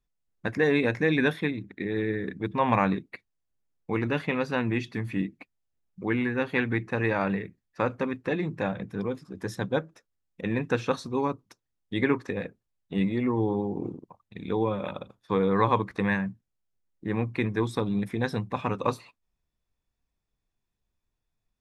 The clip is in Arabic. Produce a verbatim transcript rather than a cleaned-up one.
هتلاقي إيه؟ هتلاقي اللي داخل آه، بيتنمر عليك، واللي داخل مثلا بيشتم فيك، واللي داخل بيتريق عليك. فانت بالتالي انت انت دلوقتي تسببت ان انت الشخص دوت يجيله اكتئاب، يجيله اللي هو في رهاب اجتماعي. ممكن توصل ان في ناس انتحرت اصلا.